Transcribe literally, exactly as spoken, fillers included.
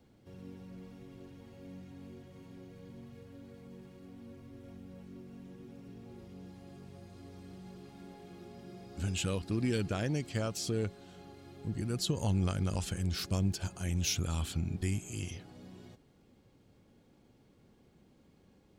Wünsche auch du dir deine Kerze und geh dazu online auf entspannt einschlafen punkt de.